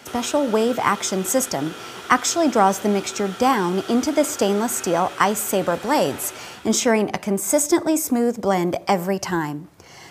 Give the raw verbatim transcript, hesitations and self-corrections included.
Special wave action system actually draws the mixture down into the stainless steel Ice Saber blades, ensuring a consistently smooth blend every time.